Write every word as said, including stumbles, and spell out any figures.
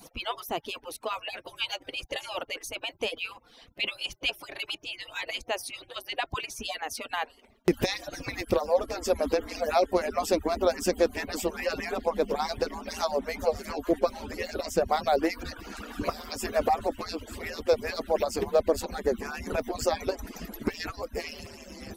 Espinosa, quien buscó hablar con el administrador del cementerio, pero este fue remitido a la estación dos de la Policía Nacional. El administrador del cementerio general, pues él no se encuentra, dice que tiene su día libre porque trabajan de lunes a domingo, ocupan un día de la semana libre. Sin embargo, pues fui atendida por la segunda persona que queda irresponsable, pero eh,